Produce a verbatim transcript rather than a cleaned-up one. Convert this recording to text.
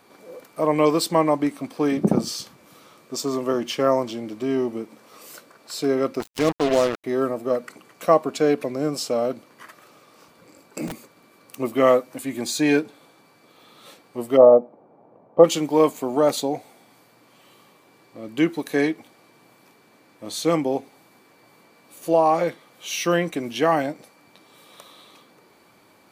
I don't know, this might not be complete because this isn't very challenging to do, but see, I got this jumper wire here, and I've got copper tape on the inside. We've got, if you can see it, we've got punching glove for wrestle, uh, duplicate, assemble, fly, shrink, and giant.